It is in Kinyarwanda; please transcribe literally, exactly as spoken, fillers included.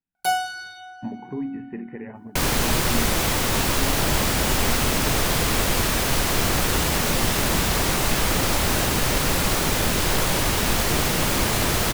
umukuru w'igisirikare yahamagaye